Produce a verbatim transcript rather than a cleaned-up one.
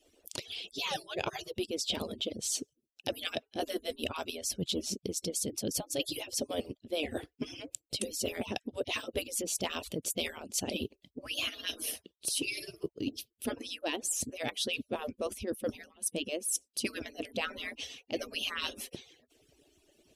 Yeah, what are the biggest challenges? I mean, other than the obvious, which is, is distance. So it sounds like you have someone there. Mm-hmm. To Sarah, how, how big is the staff that's there on site? We have two from the U S. They're actually um, both here from here in Las Vegas, two women that are down there. And then we have